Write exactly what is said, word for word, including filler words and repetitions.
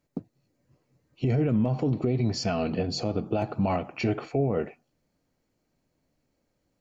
He heard a muffled grating sound and saw the black mark jerk forward.